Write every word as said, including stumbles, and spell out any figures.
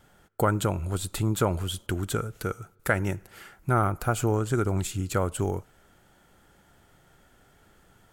观众或是听众或是读者的概念。那他说这个东西叫做